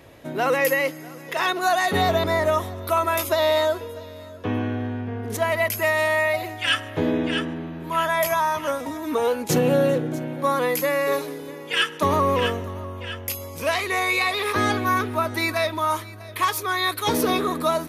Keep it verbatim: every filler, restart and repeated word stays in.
Lo lady, cam go like that, mero, come and fail. Enjoy the day. More I ram, man, chase, more I day. Oh, lady, I had my body, they more. Cast my cosa, go